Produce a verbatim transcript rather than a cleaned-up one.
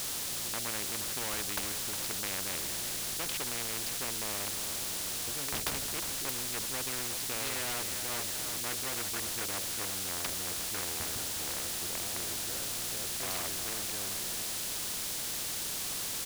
I'm going to employ the use of some mayonnaise. Special mayonnaise from, uh, is it from your brother's, uh, yeah, uh, my brother brings it up from, uh, North Carolina for us, which is really good. Yeah, it's really good.